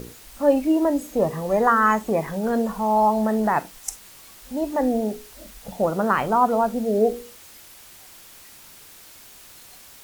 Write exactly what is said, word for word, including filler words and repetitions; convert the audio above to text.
เฮ้ยพี่มันเสียทั้งเวลาเสียทั้งเงินทองมันแบบนี่มันโหมันหลายรอบแล้วว่าพี่บุ๊ก